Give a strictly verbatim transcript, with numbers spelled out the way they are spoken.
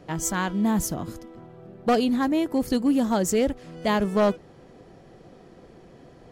اثر نساخت. با این همه گفتگوی حاضر در واقع